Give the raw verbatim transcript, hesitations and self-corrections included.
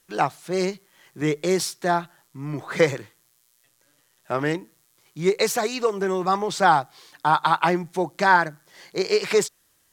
la fe de esta mujer. Amén. Y es ahí donde nos vamos a, a, a enfocar. Eh, eh, Jesús